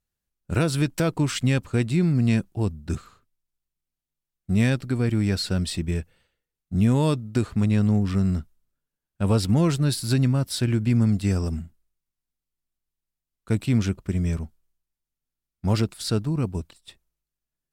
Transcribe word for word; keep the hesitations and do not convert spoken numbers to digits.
Разве так уж необходим мне отдых? Нет, говорю я сам себе, не отдых мне нужен, а возможность заниматься любимым делом. Каким же, к примеру? Может, в саду работать?